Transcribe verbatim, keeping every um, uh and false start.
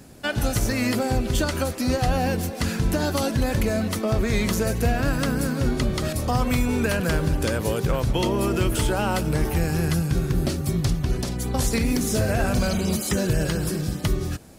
Mert a szívem csak a tiéd, te vagy nekem a végzetem, a mindenem, te vagy a boldogság nekem. Az én szerelmem úgy szeret,